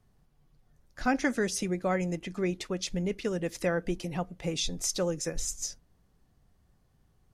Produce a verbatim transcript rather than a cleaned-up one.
Controversy regarding the degree to which manipulative therapy can help a patient still exists.